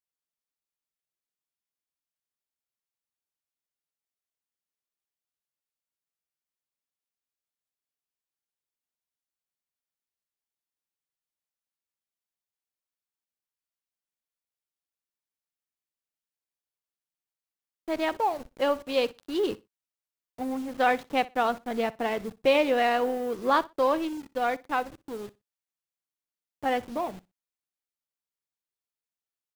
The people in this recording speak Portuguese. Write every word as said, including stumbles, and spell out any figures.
Seria bom. Eu vi aqui um resort que é próximo ali à Praia do Espelho, é o La Torre Resort All Inclusive. Parece bom.